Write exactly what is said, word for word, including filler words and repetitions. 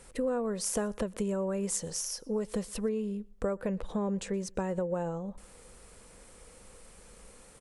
Two hours south of the oasis, with the three broken palm trees by the well,